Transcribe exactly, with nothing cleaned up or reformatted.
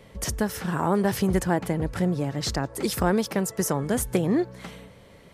der Frauen, da findet heute eine Premiere statt. Ich freue mich ganz besonders, denn